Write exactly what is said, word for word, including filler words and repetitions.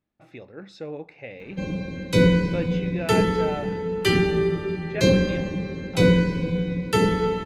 fielder, so okay. But you got uh, Jeff McNeil.